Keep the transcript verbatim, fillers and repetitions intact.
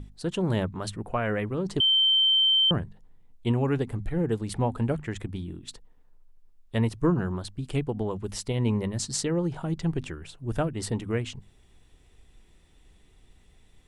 Such a lamp must require a relatively current in order that comparatively small conductors could be used, and its burner must be capable of withstanding the necessarily high temperatures without disintegration.